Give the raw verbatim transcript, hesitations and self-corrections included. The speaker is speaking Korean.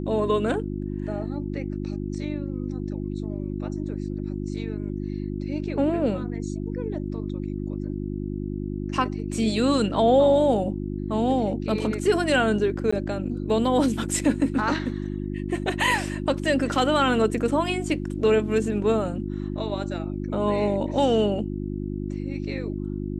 어, 너는? 나 한때 그 박지윤한테 엄청 빠진 적 있었는데 박지윤 되게 어, 오랜만에 싱글 냈던 적이 있거든. 근데 되게 박지윤. 어, 어, 어. 나 되게 박지훈이라는 줄 그 약간 러너원 박지훈. 아, 박지훈 그 가수 말하는 거지. 그 성인식 노래 부르신 분. 어 맞아. 어, 근데 어. 되게